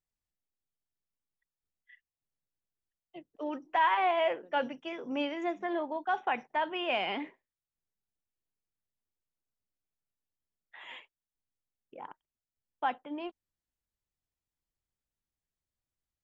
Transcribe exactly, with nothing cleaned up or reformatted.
टूटता है कभी कि मेरे जैसे लोगों का फटता भी है। यार, फटने।